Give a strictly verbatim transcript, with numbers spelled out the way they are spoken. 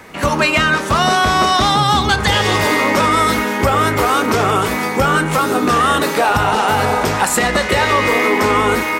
We gotta fall, the devil gonna run, run, run, run, run from the man of God. I said the devil gonna run.